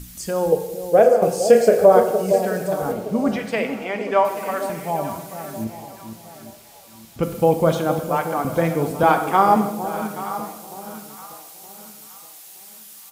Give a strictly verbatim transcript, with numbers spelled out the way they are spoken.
till right around six o'clock Eastern time. Who would you take? Andy Dalton, Carson Palmer. Put the poll question up at locked on bengals dot com.